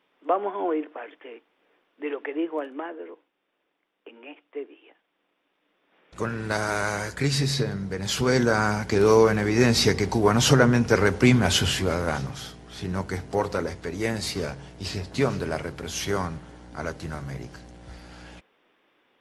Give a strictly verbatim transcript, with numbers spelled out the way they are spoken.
Vamos a oír parte de lo que dijo Almagro en este día. Con la crisis en Venezuela quedó en evidencia que Cuba no solamente reprime a sus ciudadanos, sino que exporta la experiencia y gestión de la represión a Latinoamérica.